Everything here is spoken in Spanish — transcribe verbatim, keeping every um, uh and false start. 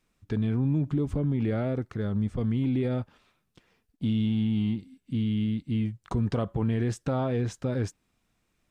tener un núcleo familiar, crear mi familia y, y, y contraponer esta, esta, esta